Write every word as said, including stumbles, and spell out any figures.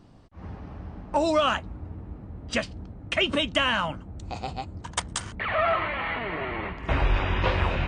All right. Just keep it down.